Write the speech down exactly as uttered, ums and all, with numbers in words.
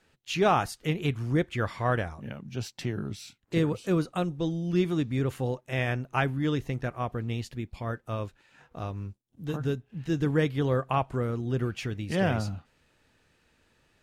just, it, it ripped your heart out. Yeah, just tears. tears. It, it was unbelievably beautiful, and I really think that opera needs to be part of um, the, the, the, the regular opera literature these yeah. days.